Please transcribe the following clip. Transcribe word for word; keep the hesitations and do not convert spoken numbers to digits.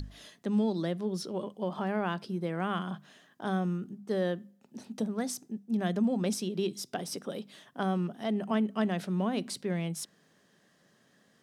the more levels or, or hierarchy there are, um, the the less, you know, the more messy it is, basically. Um, and I, I know from my experience,